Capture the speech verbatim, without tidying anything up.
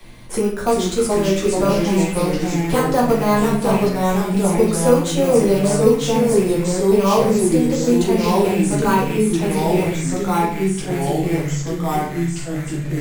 To a culture to culture to culture. Capped up a man, I'm done with man, he spoke so cheerily, so cheerily, so all instinctively turned to him, for God, please turn to him, for God, please turn to him, for God, please turn to him.